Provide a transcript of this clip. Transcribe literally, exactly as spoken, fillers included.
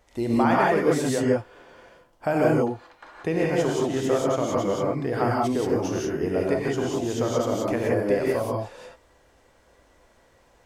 Det er mig, der går og siger, hallo, den her person siger sådan og sådan og sådan, det har ham skal undersøge, eller den person siger sådan og sådan, kan det være derfor.